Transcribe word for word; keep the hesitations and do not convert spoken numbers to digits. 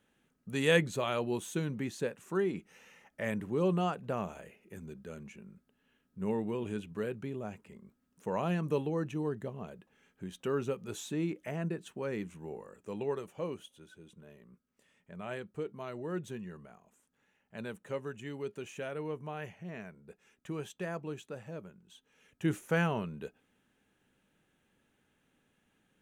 The exile will soon be set free, and will not die in the dungeon, nor will his bread be lacking. For I am the Lord your God, who stirs up the sea and its waves roar. The Lord of hosts is his name. And I have put my words in your mouth, and have covered you with the shadow of my hand, to establish the heavens, to found